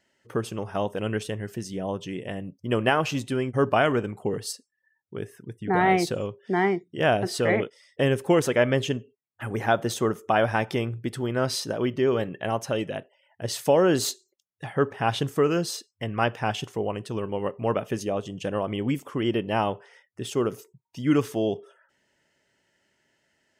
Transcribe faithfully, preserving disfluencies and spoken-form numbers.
personal health and understand her physiology. And, you know, now she's doing her biorhythm course with, with you nice. guys. So nice. Yeah. That's so, great. And of course, like I mentioned, we have this sort of biohacking between us that we do. And, and I'll tell you that as far as her passion for this and my passion for wanting to learn more, more about physiology in general, I mean, we've created now this sort of beautiful